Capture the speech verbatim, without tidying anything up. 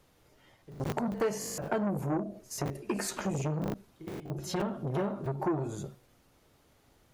Elle conteste à nouveau cette exclusion et obtient gain de cause.